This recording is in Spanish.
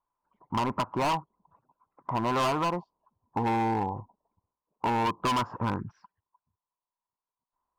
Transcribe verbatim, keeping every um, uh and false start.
Manny Pacquiao, Canelo Álvarez o, o Thomas Hearns.